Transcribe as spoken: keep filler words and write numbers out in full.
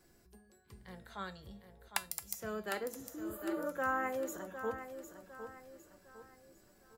and Connie. And Connie. So that is so that is guys. I hope. I hope